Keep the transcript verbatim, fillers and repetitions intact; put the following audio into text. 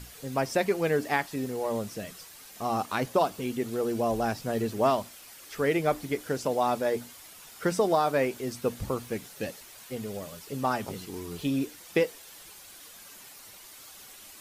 And my second winner is actually the New Orleans Saints. Uh, I thought they did really well last night as well. Trading up to get Chris Olave. Chris Olave is the perfect fit in New Orleans, in my opinion. Absolutely. He fit